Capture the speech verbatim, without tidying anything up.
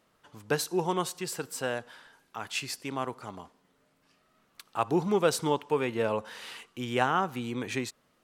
v bezúhonnosti srdce a čistýma rukama. A Bůh mu ve snu odpověděl, i já vím, že jsi